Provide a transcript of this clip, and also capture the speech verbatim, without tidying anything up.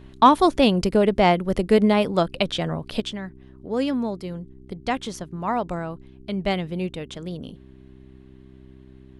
Awful thing to go to bed with a goodnight look at General Kitchener, William Muldoon, the Duchess of Marlborough, and Benvenuto Cellini.